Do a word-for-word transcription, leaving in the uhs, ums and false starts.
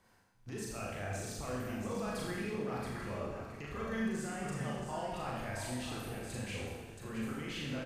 This podcast is part of the Robots Radio Erotic Club, a program designed to help all podcasts reach their full potential. For information about